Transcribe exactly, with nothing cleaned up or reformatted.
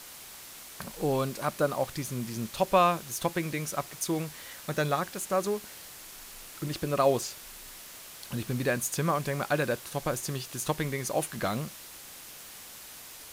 und habe dann auch diesen, diesen Topper, das Topping-Dings abgezogen und dann lag das da so und ich bin raus. Und ich bin wieder ins Zimmer und denke mir, Alter, der Topper ist ziemlich, das Topping-Ding ist aufgegangen.